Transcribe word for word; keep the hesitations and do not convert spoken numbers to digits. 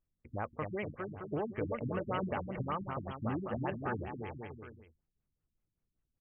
Now, for free, we'll go to Amazon dot com slash new ad free.